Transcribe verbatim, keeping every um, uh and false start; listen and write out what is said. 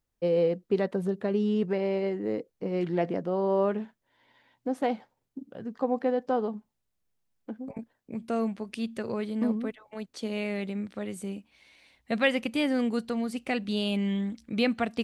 eh, Piratas del Caribe, de- eh, Gladiador, no sé, eh, como que de todo. Ujú, Un- Todo un poquito, oye, no, ujú. pero muy chévere, me parece, me parece que tienes un gusto musical bien, bien particular.